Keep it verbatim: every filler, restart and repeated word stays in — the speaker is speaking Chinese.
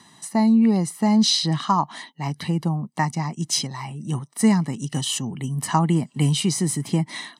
三月三十号来推动大家一起来有这样的一个属灵操练，连续四十天，